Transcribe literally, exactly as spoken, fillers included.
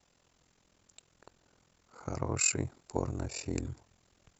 хороший порнофильм